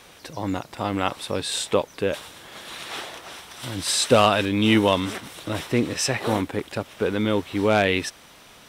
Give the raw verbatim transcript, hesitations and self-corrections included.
on that time lapse, so I stopped it and started a new one. And I think the second one picked up a bit of the Milky Way.